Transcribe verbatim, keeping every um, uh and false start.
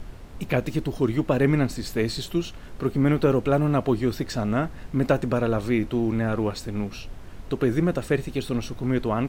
Οι κάτοικοι του χωριού παρέμειναν στις θέσεις τους, προκειμένου το αεροπλάνο να απογειωθεί ξανά μετά την παραλαβή του νεαρού ασθενούς. Το παιδί μεταφέρθηκε στο νοσοκομείο του Ankara